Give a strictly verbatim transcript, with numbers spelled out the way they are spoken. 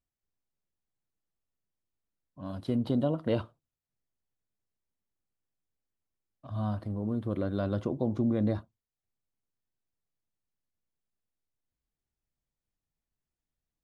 Ờ, trên trên Đắk Lắk đấy à? À, thành phố Buôn Ma Thuột là là là chỗ cổng Trung Nguyên đấy à?